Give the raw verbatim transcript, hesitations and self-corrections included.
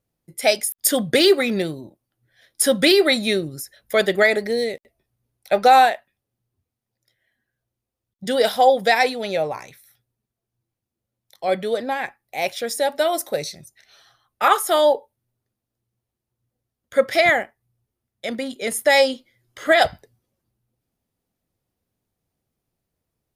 it takes to be renewed, to be reused for the greater good of God? Do it hold value in your life? Or do it not? Ask yourself those questions. Also, prepare and be and stay prepped